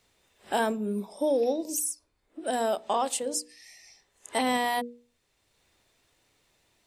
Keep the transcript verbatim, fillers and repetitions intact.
um, halls, uh, arches, and